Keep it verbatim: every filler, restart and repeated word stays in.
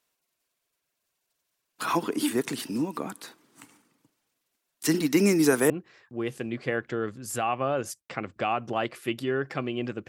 Brauche ich wirklich nur Gott? Sind die Dinge in dieser Welt with a new character of Zava, this kind of godlike figure coming into the